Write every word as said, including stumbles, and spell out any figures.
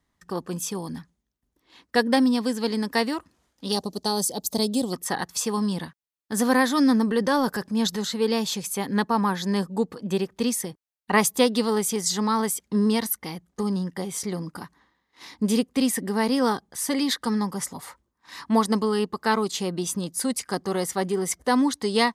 пансиона. Когда меня вызвали на ковер, я попыталась абстрагироваться от всего мира. Заворожённо наблюдала, как между шевелящихся напомаженных губ директрисы растягивалась и сжималась мерзкая тоненькая слюнка. Директриса говорила слишком много слов. Можно было и покороче объяснить суть, которая сводилась к тому, что я